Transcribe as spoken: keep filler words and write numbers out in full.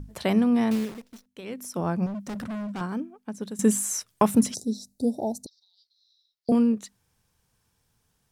Trennungen wirklich Geldsorgen der Grund waren. Also das ist offensichtlich durchaus. Und